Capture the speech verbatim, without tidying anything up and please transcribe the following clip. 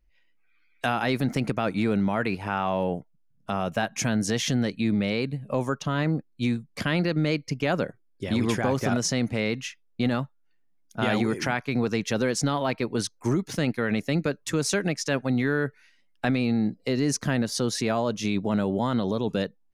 Uh, I even think about you and Marty, how uh, that transition that you made over time, you kind of made together. Yeah, you we were both out. on the same page, you know? Uh, yeah, you we, were tracking with each other. It's not like it was groupthink or anything, but to a certain extent, when you're, I mean, it is kind of sociology one oh one a little bit.